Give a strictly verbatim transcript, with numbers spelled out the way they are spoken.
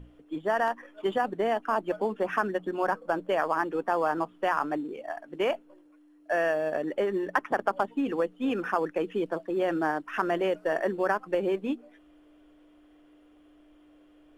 التجارة ديجا بدا قاعد يقوم في حملة المراقبة نتاعو، عنده توا نص ساعة ملي بدا. آه الأكثر تفاصيل وسيم حول كيفية القيام بحملات المراقبة هذه.